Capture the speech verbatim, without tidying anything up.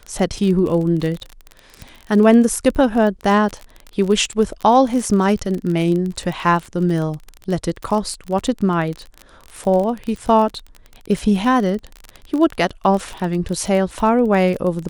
said he who owned it. And when the skipper heard that, he wished with all his might and main to have the mill, let it cost what it might, for, he thought, if he had it, he would get off having to sail far away over the